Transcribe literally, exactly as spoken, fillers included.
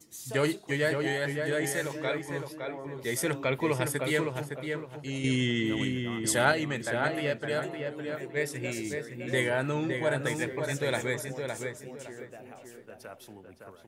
Yo, yo, ya, yo, ya, yo ya hice los cálculos, ya hice los cálculos hace tiempo, hace tiempo y ya y mentalmente ya he peleado veces y le gano un cuarenta y tres por ciento de las veces.